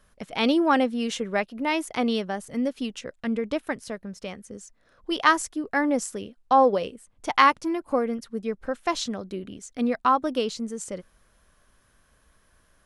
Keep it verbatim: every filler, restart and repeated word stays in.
If any one of you should recognize any of us in the future under different circumstances, we ask you earnestly, always, to act in accordance with your professional duties and your obligations as citizens.